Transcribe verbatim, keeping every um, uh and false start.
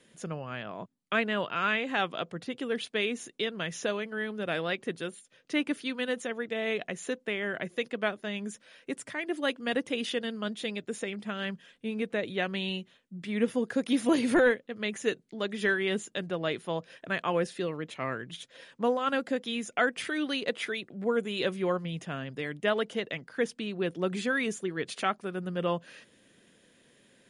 once in a while. I know I have a particular space in my sewing room that I like to just take a few minutes every day. I sit there, I think about things. It's kind of like meditation and munching at the same time. You can get that yummy, beautiful cookie flavor. It makes it luxurious and delightful, and I always feel recharged. Milano cookies are truly a treat worthy of your me time. They are delicate and crispy with luxuriously rich chocolate in the middle.